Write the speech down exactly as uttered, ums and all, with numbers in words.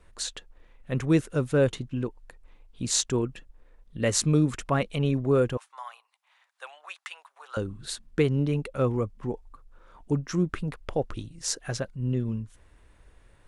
and with averted look he stood, less moved by any word of mine than weeping willows bending o'er a brook, or drooping poppies as at noon